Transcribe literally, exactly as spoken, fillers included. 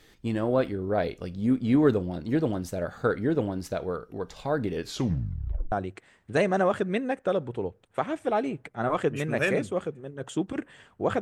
you know what, you're right. Like you you were the one, you're the ones that are hurt. You're the ones that were were targeted. So عليك زي ما انا واخد منك ثلاث بطولات، فحفل عليك. انا واخد مش منك مهم. كاس، واخد منك سوبر، واخد